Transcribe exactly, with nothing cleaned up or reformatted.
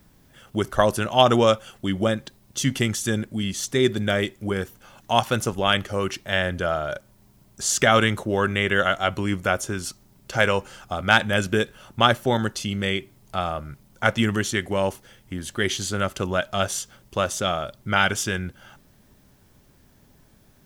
With Carleton and Ottawa, we went to Kingston. We stayed the night with offensive line coach and uh, scouting coordinator, I, I believe that's his title, uh, Matt Nesbitt, my former teammate um, at the University of Guelph. He was gracious enough to let us, plus uh, Madison,